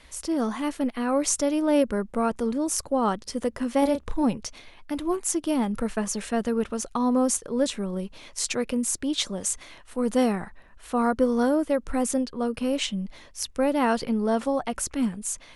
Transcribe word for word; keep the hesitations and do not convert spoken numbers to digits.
Still, half an hour's steady labor brought the little squad to the coveted point, and once again Professor Featherwit was almost literally stricken speechless, for there, far below their present location, spread out in level expanse,